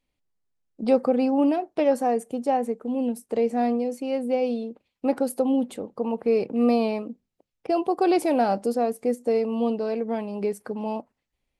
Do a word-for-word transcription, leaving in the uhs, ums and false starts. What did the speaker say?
Yo corrí una, pero sabes que ya hace como unos tres años y desde ahí me costó mucho, como que me quedé un poco lesionada. Tú sabes que este mundo del running es como